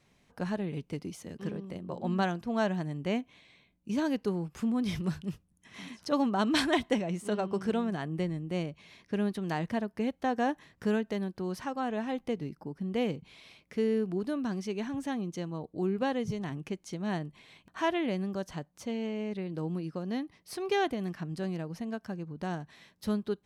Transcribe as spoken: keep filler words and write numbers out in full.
그 화를 낼 때도 있어요. 그럴 때 뭐 엄마랑 통화를 하는데 이상하게 또 부모님은 조금 만만할 때가 있어갖고 음. 그러면 안 되는데 그러면 좀 날카롭게 했다가 그럴 때는 또 사과를 할 때도 있고 근데 그 모든 방식이 항상 이제 뭐 올바르진 않겠지만 화를 내는 것 자체를 너무 이거는 숨겨야 되는 감정이라고 생각하기보다 전 또